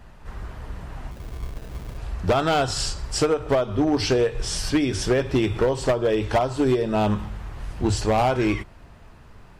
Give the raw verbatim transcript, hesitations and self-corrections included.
Danas crkva duše svih svetih proslavlja i kazuje nam u stvari